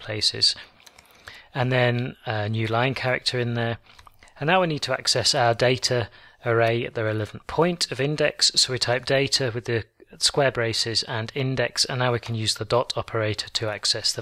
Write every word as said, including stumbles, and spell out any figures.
places. And then a new line character in there. And now we need to access our data array at the relevant point of index, so we type data with the square braces and index, and now we can use the dot operator to access the